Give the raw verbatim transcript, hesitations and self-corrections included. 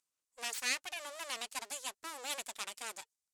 நான் சாப்பிடணும்னு நினைக்கிறது எப்பவுமே எனக்கு கிடைக்காது.